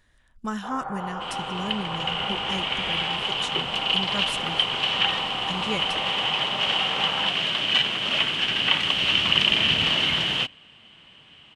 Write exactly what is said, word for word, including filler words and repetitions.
My heart went out to the lonely man who ate the bread of affliction in Grub Street, and yet...